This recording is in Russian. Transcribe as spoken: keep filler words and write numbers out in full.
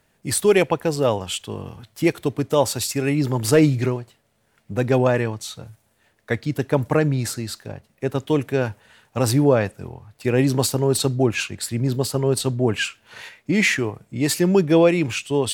История показала, что те, кто пытался с терроризмом заигрывать, договариваться, какие-то компромиссы искать, это только развивает его. Терроризма становится больше, экстремизма становится больше. И еще, если мы говорим, что